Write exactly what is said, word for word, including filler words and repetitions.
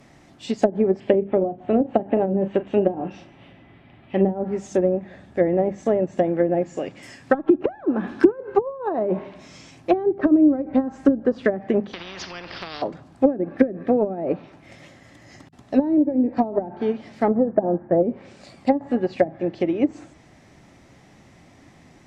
She said he would stay for less than a second on his sits and downs. And now he's sitting very nicely and staying very nicely. Rocky, come! Good boy! And coming right past the distracting kitties when called. What a good boy. And I am going to call Rocky from his downstay, past the distracting kitties.